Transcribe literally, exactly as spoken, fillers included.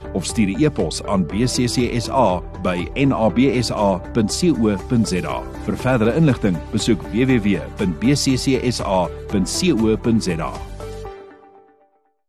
of stuur 'n e-pos aan b c c s a by n a b s a punt co punt z a. Vir verdere inligting besoek w w w punt b c c s a punt co punt z a.